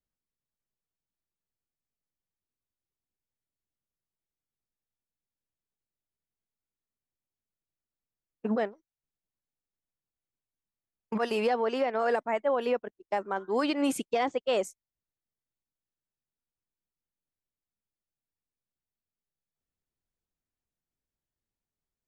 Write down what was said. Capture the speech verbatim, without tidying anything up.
Bueno, Bolivia, Bolivia, no, La Paz es de Bolivia, porque Katmandú yo ni siquiera sé qué es.